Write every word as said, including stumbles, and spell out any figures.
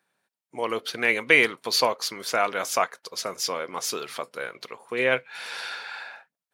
måla upp sin egen bild på saker som vi aldrig har sagt. Och sen så är man sur för att det inte då sker.